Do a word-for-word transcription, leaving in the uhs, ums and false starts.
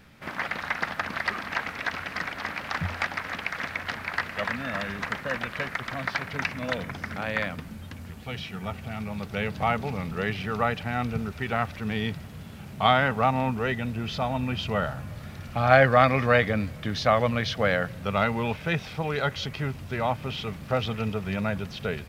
Governor, are you prepared to take the constitutional oath? I am. Place your left hand on the Bible and raise your right hand and repeat after me. I, Ronald Reagan, do solemnly swear. I, Ronald Reagan, do solemnly swear that I will faithfully execute the office of President of the United States